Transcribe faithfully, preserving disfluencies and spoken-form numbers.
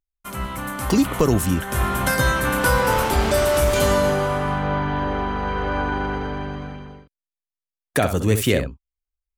Clique para ouvir. Cávado F M.